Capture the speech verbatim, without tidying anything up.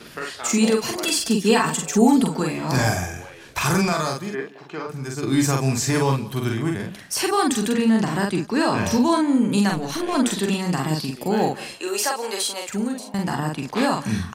주의를 환기시키기에 아주 좋은 도구예요. 네. 다른 나라도 이래 국회 같은 데서 의사봉 세 번 두드리고 이래? 세 번 두드리는 나라도 있고요. 네. 두 번이나 뭐 한 번 두드리는 나라도 있고 네. 의사봉 대신에 종을 치는 나라도 있고요. 음.